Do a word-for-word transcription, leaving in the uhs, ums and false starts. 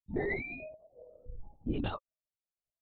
You know.